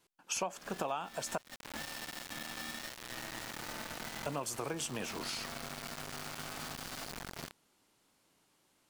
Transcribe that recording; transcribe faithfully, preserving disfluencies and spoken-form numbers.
Softcatalà està en els darrers mesos.